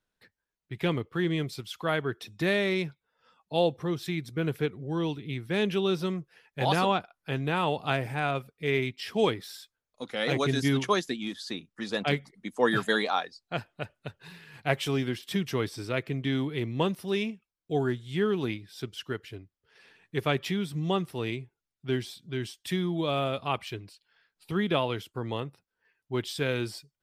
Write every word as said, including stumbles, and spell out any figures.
Become a premium subscriber today. All proceeds benefit world evangelism. And awesome. now I and now I have a choice. Okay, I what is do, the choice that you see presented I, before your very eyes? Actually, there's two choices. I can do a monthly or a yearly subscription. If I choose monthly, there's there's two uh, options. three dollars per month, which says